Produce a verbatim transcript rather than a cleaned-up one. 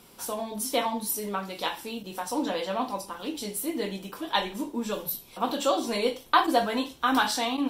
sont différentes du style marque de café, des façons que j'avais jamais entendu parler, puis j'ai décidé de les découvrir avec vous aujourd'hui. Avant toute chose, je vous invite à vous abonner à ma chaîne